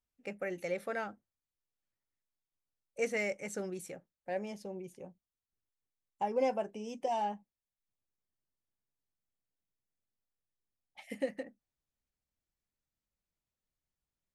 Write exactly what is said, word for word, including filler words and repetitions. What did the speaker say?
que es por el teléfono, ese es un vicio. Para mí es un vicio. ¿Alguna partidita?